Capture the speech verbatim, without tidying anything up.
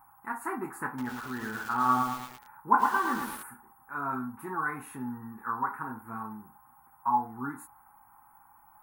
I'd say big step in your career. Um, what kind of uh, generation or what kind of um, all roots